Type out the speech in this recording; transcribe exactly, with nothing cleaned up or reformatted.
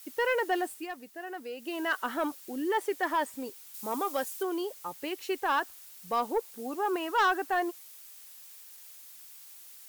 वितरणदलस्य वितरणवेगेन अहम् उल्लसितः अस्मि। मम वस्तूनि अपेक्षितात् बहु पूर्वमेव आगतानि।